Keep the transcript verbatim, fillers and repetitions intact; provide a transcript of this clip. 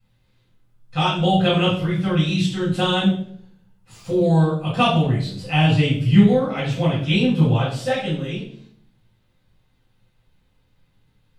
Cotton Bowl coming up, three thirty Eastern time, for a couple reasons. As a viewer, I just want a game to watch. Secondly,